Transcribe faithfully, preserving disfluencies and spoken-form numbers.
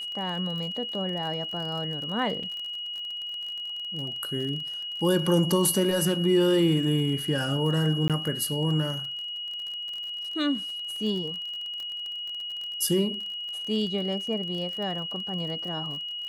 Hasta el momento todo lo había pagado normal. Ok. O de pronto a usted le ha servido de, de fiador a alguna persona. Hmm, sí, ¿Sí? sí, yo le serví de fiador a un compañero de trabajo.